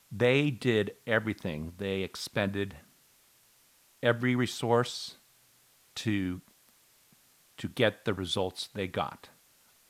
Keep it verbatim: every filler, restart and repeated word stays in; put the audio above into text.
They did everything. They expended every resource to, to get the results they got.